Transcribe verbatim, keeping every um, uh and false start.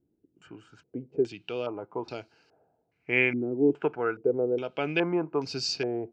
sus speeches y toda la cosa en agosto por el tema de la pandemia. Entonces, eh,